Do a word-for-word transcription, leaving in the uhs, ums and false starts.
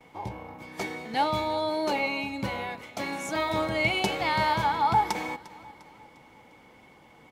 knowing there is only now.